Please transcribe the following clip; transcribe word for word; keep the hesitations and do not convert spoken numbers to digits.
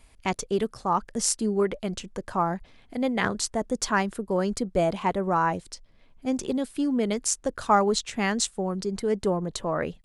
At eight o'clock, a steward entered the car and announced that the time for going to bed had arrived, and in a few minutes the car was transformed into a dormitory.